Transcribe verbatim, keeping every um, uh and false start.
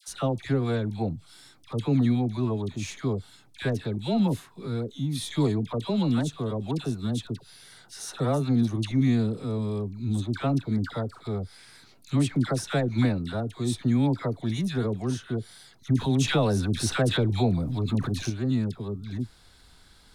стал первый альбом. Потом у него было вот еще пять альбомов, э, и все. И потом он начал работать, значит, с разными другими э, музыкантами, как, э, в общем, как сайдмен, да. То есть у него, как у лидера, больше не получалось записать альбомы вот на протяжении этого длительного